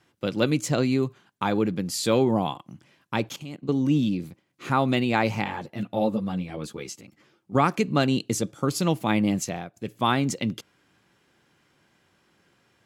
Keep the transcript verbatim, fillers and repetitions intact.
But let me tell you, I would have been so wrong. I can't believe how many I had and all the money I was wasting. Rocket Money is a personal finance app that finds and